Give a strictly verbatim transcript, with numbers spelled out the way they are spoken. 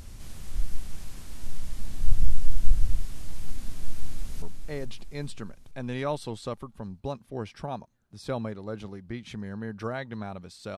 Edged instrument, and then he also suffered from blunt force trauma. The cellmate allegedly beat Shamir. Mir dragged him out of his cell.